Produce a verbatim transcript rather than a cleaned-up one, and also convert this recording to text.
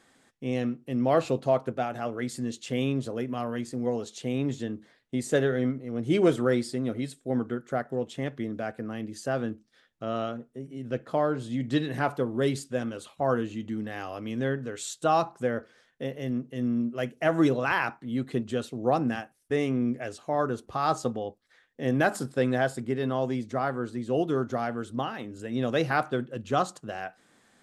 And, and Marshall talked about how racing has changed. The late model racing world has changed. And he said it when he was racing, you know, he's a former dirt track world champion back in ninety-seven. Uh, the cars, you didn't have to race them as hard as you do now. I mean, they're, they're stuck. They're in, in like every lap, you could just run that thing as hard as possible. And that's the thing that has to get in all these drivers, these older drivers' minds, that, you know, they have to adjust to that.